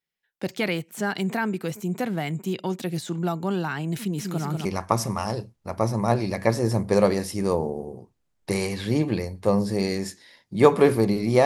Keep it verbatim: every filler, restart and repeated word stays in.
Per chiarezza, entrambi questi interventi, oltre che sul blog online, finiscono anche... Que la pasa mal, la pasa mal y la cárcel de San Pedro había sido terrible, entonces yo preferiría